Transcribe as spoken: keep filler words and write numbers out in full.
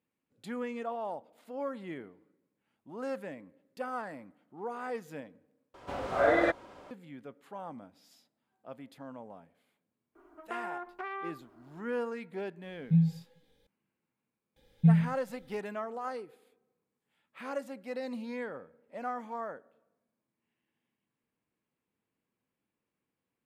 doing it all for you, living, dying, rising, I give you the promise of eternal life. That is really good news. Now, how does it get in our life? How does it get in here, in our heart?